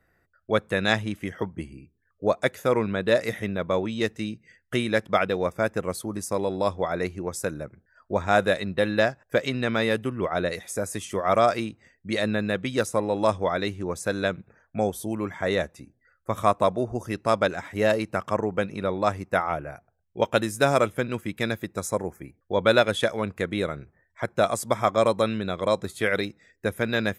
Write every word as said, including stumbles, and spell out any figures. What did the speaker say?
والتناهي في حبه. وأكثر المدائح النبوية قيلت بعد وفاة الرسول صلى الله عليه وسلم، وهذا إن دل فإنما يدل على إحساس الشعراء بأن النبي صلى الله عليه وسلم موصول الحياة، فخاطبوه خطاب الأحياء تقربا إلى الله تعالى. وقد ازدهر الفن في كنف التصرف وبلغ شأوا كبيرا، حتى أصبح غرضا من أغراض الشعر تفنن